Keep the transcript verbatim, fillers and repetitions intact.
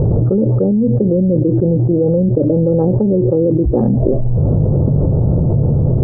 Plymouth venne definitivamente abbandonata dai suoi abitanti.